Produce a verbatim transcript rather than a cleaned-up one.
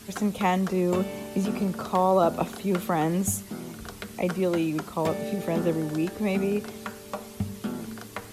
person can do is you can call up a few friends. Ideally, you would call up a few friends every week, maybe.